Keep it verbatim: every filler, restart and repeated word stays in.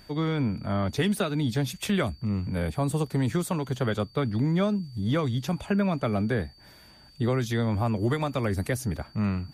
혹은 어, 제임스 하든이 이천십칠 년 음. 네, 현 소속팀인 휴스턴 로켓츠와 맺었던 육 년 이억 이천팔백만 달러인데 이거를 지금 한 오백만 달러 이상 깼습니다. 음.